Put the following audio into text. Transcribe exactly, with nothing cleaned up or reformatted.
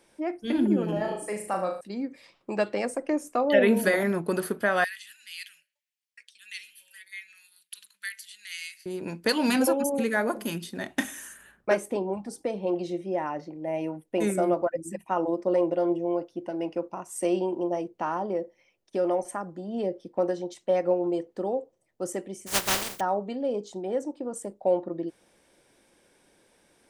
E é frio, né? Não Uhum. sei se estava frio. Ainda tem essa questão Era ainda. inverno, quando eu fui pra lá era janeiro. Janeiro, inverno, tudo coberto de neve. Pelo menos eu consegui ligar água Gente, quente, né? mas tem muitos perrengues de viagem, né? Eu pensando Sim. agora que você falou, tô lembrando de um aqui também que eu passei em- na Itália, que eu não sabia que quando a gente pega um metrô, você precisa validar o bilhete, mesmo que você compre o bilhete.